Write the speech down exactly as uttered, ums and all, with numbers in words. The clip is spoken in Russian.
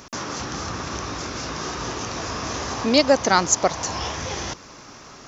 мега транспорт